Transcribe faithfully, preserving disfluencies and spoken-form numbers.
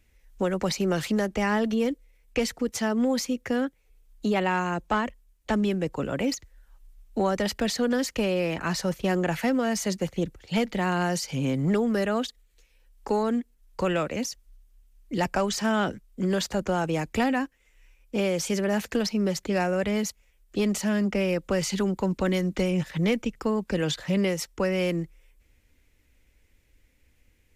Bueno, pues imagínate a alguien que escucha música y a la par también ve colores. O otras personas que asocian grafemas, es decir, letras, eh, números, con colores. La causa no está todavía clara. Eh, si es verdad que los investigadores piensan que puede ser un componente genético, que los genes pueden